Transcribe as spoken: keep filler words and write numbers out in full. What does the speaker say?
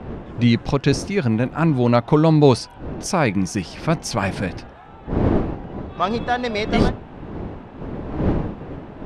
Die protestierenden Anwohner Colombos zeigen sich verzweifelt. Ich